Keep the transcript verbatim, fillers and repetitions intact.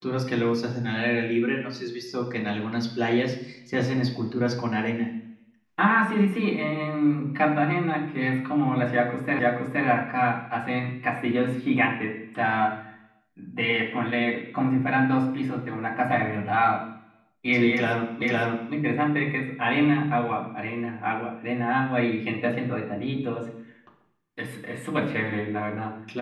esculturas que luego se hacen al aire libre. No sé si has visto que en algunas playas se hacen esculturas con arena. Ah, sí, sí, sí, en Cartagena, que es como la ciudad costera, ciudad costera acá hacen castillos gigantes, o sea, de ponle como si fueran dos pisos de una casa de verdad. Y Sí, es, claro, es claro. muy interesante que es arena, agua, arena, agua, arena, agua y gente haciendo detallitos. Es, es súper chévere, la verdad.